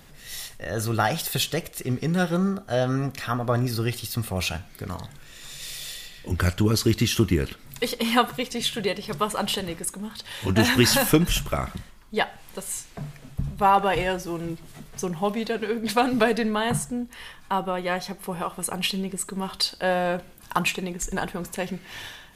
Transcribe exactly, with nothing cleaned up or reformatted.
äh, so leicht versteckt im Inneren, ähm, kam aber nie so richtig zum Vorschein. Genau. Und Kat, du hast richtig studiert. Ich, ich habe richtig studiert, ich habe was Anständiges gemacht. Und du sprichst fünf Sprachen. Ja, das war aber eher so ein, so ein Hobby dann irgendwann bei den meisten. Aber ja, ich habe vorher auch was Anständiges gemacht. Äh, Anständiges in Anführungszeichen.